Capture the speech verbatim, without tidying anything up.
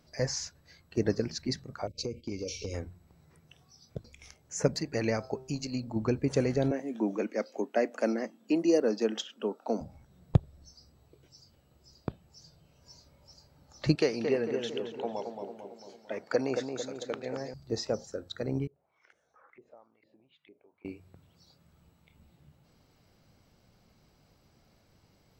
S के results किस प्रकार चेक किए जाते हैं। सबसे पहले आपको इजीली गूगल पे चले जाना है। गूगल पे आपको टाइप करना है इंडिया रिजल्ट्स डॉट कॉम। ठीक है, इंडिया रिजल्ट्स डॉट कॉम आपको टाइप करने इसको सर्च कर देना है। जैसे आप सर्च करेंगे आपके सामने सभी स्टेटों के